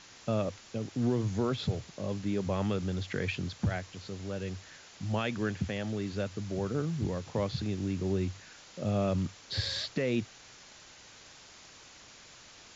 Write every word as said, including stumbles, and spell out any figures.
uh, a reversal of the Obama administration's practice of letting migrant families at the border who are crossing illegally um, stay